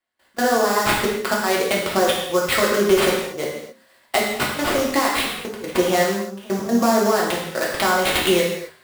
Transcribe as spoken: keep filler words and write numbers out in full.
But alas, his pride and pleasure were shortly dissipated. As promising facts presented to him came one by one to her astonished ears.